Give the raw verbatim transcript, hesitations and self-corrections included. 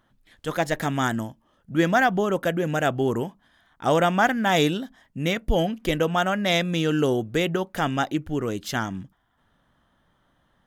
To kata kamano, dwe mar aboro ka dwe mar aboro, aora mar Nile ne pong' kendo mano ne miyo lowo bedo kama ipuroe cham.